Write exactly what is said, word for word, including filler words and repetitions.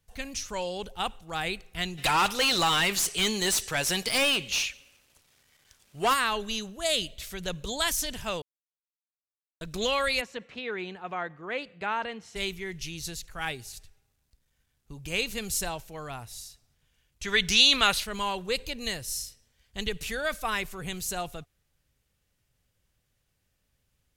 controlled, upright, and godly lives in this present age, while we wait for the blessed hope, the glorious appearing of our great God and Savior, Jesus Christ, who gave himself for us to redeem us from all wickedness and to purify for himself a